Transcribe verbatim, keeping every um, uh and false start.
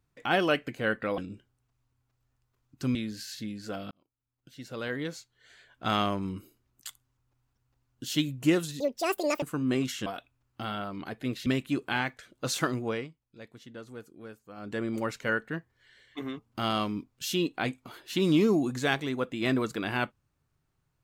I like the character, and to me, she's uh, she's hilarious. Um, she gives you just enough information, but um, I think she make you act a certain way, like what she does with with uh, Demi Moore's character. Mm-hmm. Um, she I she knew exactly what the end was going to happen.